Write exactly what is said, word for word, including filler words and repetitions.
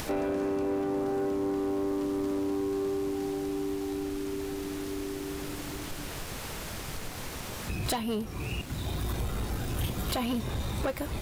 Jaheen. Jaheen, wake up.